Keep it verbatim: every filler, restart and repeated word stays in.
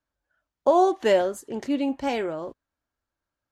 All bills, including payroll,